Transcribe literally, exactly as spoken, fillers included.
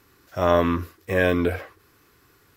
Um, and